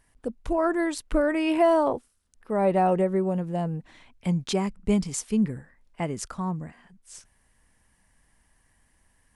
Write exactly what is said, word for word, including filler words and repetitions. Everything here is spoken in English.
"The porter's purty health!" cried out every one of them, and Jack bent his finger at his comrades.